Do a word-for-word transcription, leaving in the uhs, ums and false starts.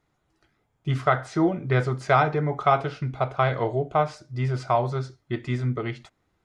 Die Fraktion der Sozialdemokratischen Partei Europas dieses Hauses wird diesem Bericht